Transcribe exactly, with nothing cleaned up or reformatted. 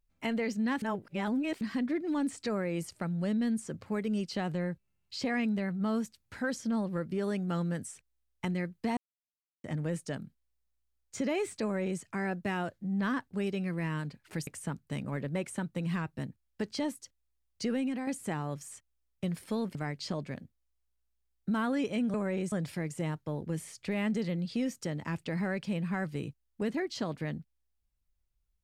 And there's nothing one hundred and one stories from women supporting each other, sharing their most personal, revealing moments and their best and wisdom. Today's stories are about not waiting around for something or to make something happen, but just doing it ourselves in full of our children. Molly Inglory, for example, was stranded in Houston after Hurricane Harvey with her children.